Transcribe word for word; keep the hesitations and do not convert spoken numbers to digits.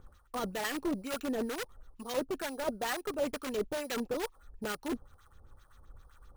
ఆ బ్యాంకు ఉద్యోగి నన్ను భౌతికంగా బ్యాంకు బయటకు నెట్టేయడంతో నాకు